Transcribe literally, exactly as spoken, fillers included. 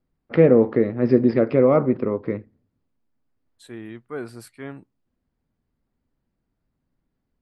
¿Arquero o qué? ¿Es el disque arquero árbitro o qué? Sí, pues es que